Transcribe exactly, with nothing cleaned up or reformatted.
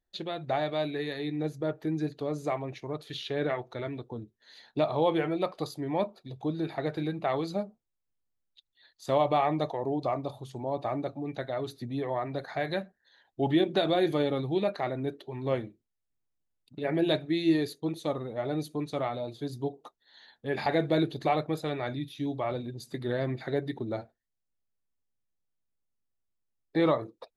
بقى الدعايه بقى اللي هي ايه، الناس بقى بتنزل توزع منشورات في الشارع والكلام ده كله. لا، هو بيعمل لك تصميمات لكل الحاجات اللي انت عاوزها، سواء بقى عندك عروض، عندك خصومات، عندك منتج عاوز تبيعه، عندك حاجه، وبيبدا بقى يفيرله لك على النت اونلاين. يعمل لك بيه سبونسر، اعلان سبونسر على الفيسبوك، الحاجات بقى اللي بتطلع لك مثلا على اليوتيوب، على الانستجرام، الحاجات دي كلها. ايه رايك؟